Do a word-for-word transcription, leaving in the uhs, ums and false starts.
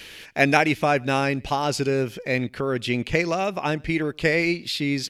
and ninety-five point nine positive, encouraging K-Love. I'm Peter Kay. She's